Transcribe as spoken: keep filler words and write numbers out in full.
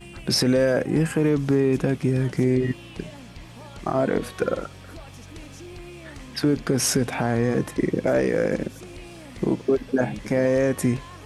بس لا يخرب بيتك يا كيد، عرفتها. سويت قصة حياتي، أيوة، وكل حكاياتي.